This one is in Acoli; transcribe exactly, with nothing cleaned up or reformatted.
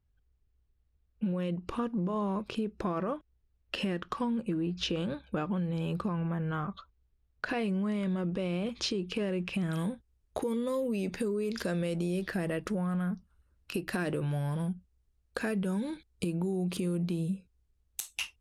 Ngwed pot boo ki i poto ket kong i wi ceng wek onei kong manok. Ka ingweye maber ci iketo i keno kun nongo wii pe wil ka medo iye kado atwana ki kado munu ka dong igur ki odi.